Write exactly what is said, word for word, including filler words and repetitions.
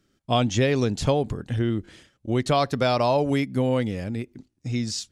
on Jalen Tolbert, who we talked about all week going in. He, he's